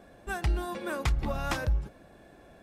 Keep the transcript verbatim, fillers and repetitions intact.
no meu quarto.